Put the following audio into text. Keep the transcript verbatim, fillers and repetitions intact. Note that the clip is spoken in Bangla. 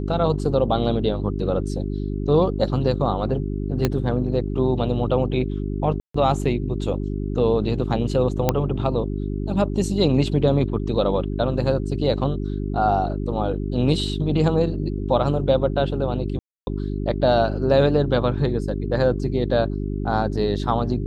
তারা হচ্ছে ধরো বাংলা মিডিয়ামে ভর্তি করাচ্ছে। তো এখন দেখো আমাদের যেহেতু ফ্যামিলিতে একটু মানে মোটামুটি অর্থ তো আছেই বুঝছো, তো যেহেতু ফাইন্যান্সিয়াল অবস্থা মোটামুটি ভালো, তাই ভাবতেছি যে ইংলিশ মিডিয়ামে ভর্তি করাবো আর কি। কারণ দেখা যাচ্ছে কি এখন আহ তোমার ইংলিশ মিডিয়ামের পড়ানোর ব্যাপারটা আসলে মানে কি একটা লেভেলের ব্যাপার হয়ে গেছে আর কি। দেখা যাচ্ছে কি এটা আহ যে সামাজিক